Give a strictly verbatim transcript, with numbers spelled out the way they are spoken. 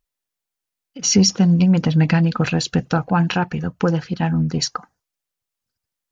Existen límites mecánicos respecto a cuán rápido puede girar un disco.